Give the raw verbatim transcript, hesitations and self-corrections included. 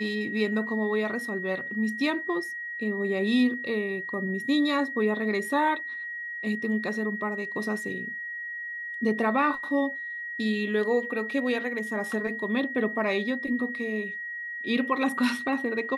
y viendo cómo voy a resolver mis tiempos. Eh, voy a ir eh, con mis niñas, voy a regresar, eh, tengo que hacer un par de cosas de, de trabajo y luego creo que voy a regresar a hacer de comer, pero para ello tengo que ir por las cosas para hacer de comer.